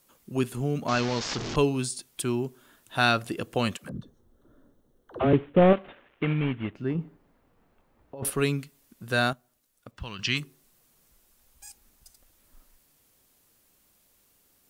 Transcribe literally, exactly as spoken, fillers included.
with whom I was supposed to have the appointment. I start immediately offering the apology